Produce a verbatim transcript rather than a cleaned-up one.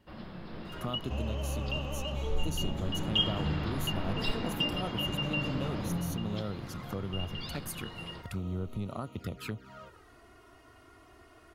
prompted the next sequence. This sequence came about when Bruce had, as photographers, began to notice the similarities in photographic texture between European architecture